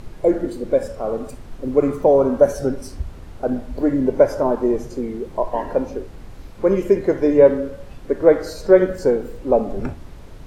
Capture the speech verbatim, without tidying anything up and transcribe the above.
open to the best talent and winning foreign investment and bringing the best ideas to our, our country. When you think of the um, the great strengths of London,